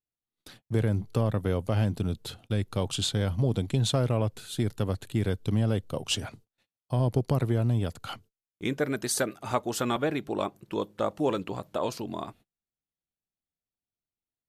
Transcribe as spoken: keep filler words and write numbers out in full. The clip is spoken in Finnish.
Veren tarve on vähentynyt leikkauksissa ja muutenkin sairaalat siirtävät kiireettömiä leikkauksia. Aapo Parviainen jatkaa. Internetissä hakusana veripula tuottaa puolen tuhatta osumaa.